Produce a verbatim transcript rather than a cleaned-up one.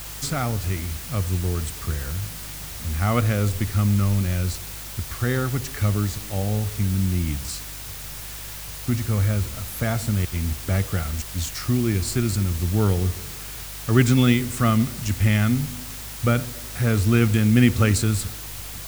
universality of the Lord's Prayer and how it has become known as the prayer which covers all human needs. Fujiko has a fascinating background. She's truly a citizen of the world, originally from Japan, but has lived in many places